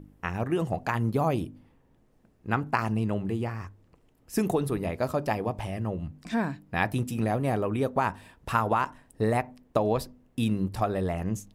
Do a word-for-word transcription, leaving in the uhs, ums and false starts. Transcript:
หาเรื่องของการย่อยน้ำตาลในนมได้ยากซึ่งคนส่วนใหญ่ก็เข้าใจว่าแพ้นมนะจริงๆแล้วเนี่ยเราเรียกว่าภาวะ lactose intolerance